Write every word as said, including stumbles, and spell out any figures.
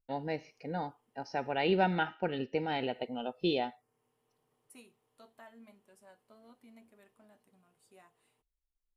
Vos me decís que no. O sea, por ahí va más por el tema de la tecnología. Sí, totalmente. O sea, todo tiene que ver con la tecnología.